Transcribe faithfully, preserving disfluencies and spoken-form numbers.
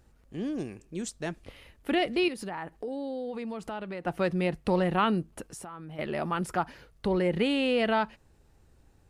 Mm, just det. För det, det är ju sådär, åh, vi måste arbeta för ett mer tolerant samhälle och man ska tolerera